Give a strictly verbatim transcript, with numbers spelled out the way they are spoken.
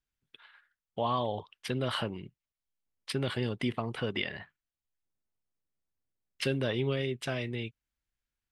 哇哦，真的很，真的很有地方特点，真的，因为在那